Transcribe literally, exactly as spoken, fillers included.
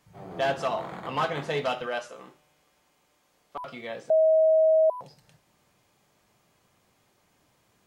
That's all. I'm not going to tell you about the rest of them. Fuck you guys.